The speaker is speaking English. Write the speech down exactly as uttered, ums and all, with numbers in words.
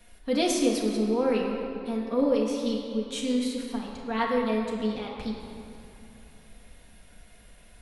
Odysseus was a warrior, and always he would choose to fight rather than to be at peace.